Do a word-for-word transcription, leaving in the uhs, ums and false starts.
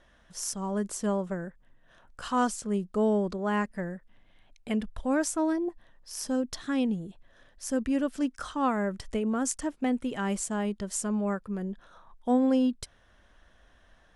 solid silver, costly gold lacquer, and porcelain so tiny, so beautifully carved they must have meant the eyesight of some workman only